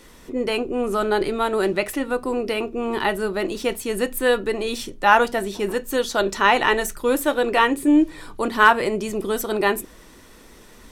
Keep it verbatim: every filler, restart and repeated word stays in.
denken, sondern immer nur in Wechselwirkungen denken. Also wenn ich jetzt hier sitze, bin ich dadurch, dass ich hier sitze, schon Teil eines größeren Ganzen und habe in diesem größeren Ganzen